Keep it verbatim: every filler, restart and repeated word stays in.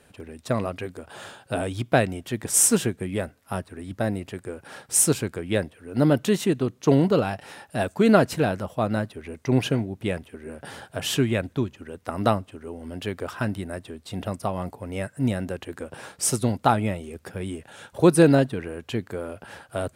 就是降了这个呃一百你这个四十个元啊，就是一百你这个四十个元，就是那么这些都总的来呃归纳起来的话呢，就是终身无变，就是呃十元度，就是等等，就是我们这个汉地呢就经常早晚过年年的这个四种大愿也可以，或者呢就是这个呃